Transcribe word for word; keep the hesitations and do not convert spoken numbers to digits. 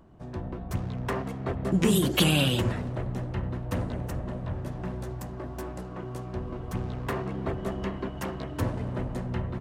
The game.